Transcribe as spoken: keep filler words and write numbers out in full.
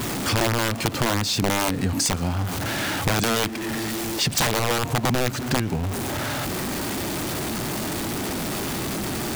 가와 교통하심의 역사가 오직 십자가와 복음을 붙들고